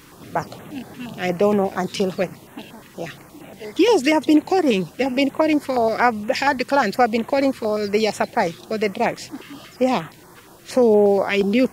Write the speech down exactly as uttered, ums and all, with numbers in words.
but I don't know until when. Yeah. Yes, they have been calling. They have been calling for, I've had clients who have been calling for their supply, for the drugs. Yeah. So I knew